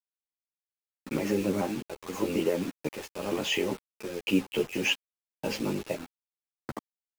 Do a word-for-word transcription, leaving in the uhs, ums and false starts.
Més endavant aprofundirem aquesta relació que aquí tot just esmentem.